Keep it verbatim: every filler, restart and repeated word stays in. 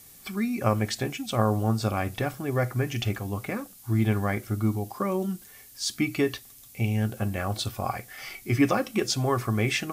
Three um, extensions are ones that I definitely recommend you take a look at. Read and Write for Google Chrome, Speakit, and Announceify. If you'd like to get some more information